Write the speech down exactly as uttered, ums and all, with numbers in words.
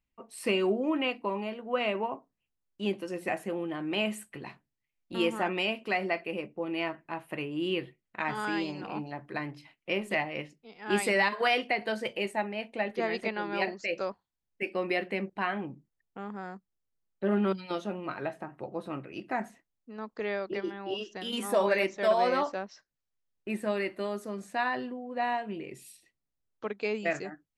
se une con el huevo y entonces se hace una mezcla. Y esa Ajá. mezcla es la que se pone a, a freír así Ay, en, no. en la plancha. Esa es. Eh, Y Ay, se da no. vuelta, entonces esa mezcla al Ya vi final que se no me convierte, gustó. se convierte en pan. Ajá. Pero no, no son malas tampoco, son ricas. No creo que Y, me y, gusten. y No voy a sobre hacer de todo, esas. y sobre todo son saludables, ¿Por qué dice? ¿verdad?